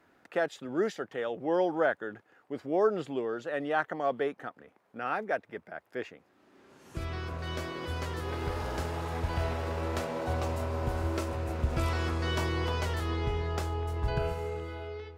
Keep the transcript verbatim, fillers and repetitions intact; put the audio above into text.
catch the rooster tail world record with Worden's Lures and Yakima Bait Company. Now I've got to get back fishing.